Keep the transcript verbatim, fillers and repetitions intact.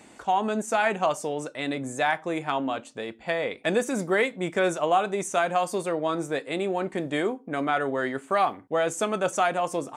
common side hustles and exactly how much they pay. And this is great because a lot of these side hustles are ones that anyone can do no matter where you're from. Whereas some of the side hustles